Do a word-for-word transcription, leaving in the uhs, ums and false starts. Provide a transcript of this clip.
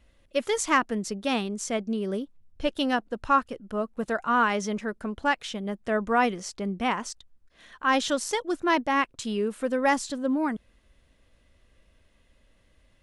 "If this happens again," said Neelie, picking up the pocketbook with her eyes and her complexion at their brightest and best, "I shall sit with my back to you for the rest of the morning."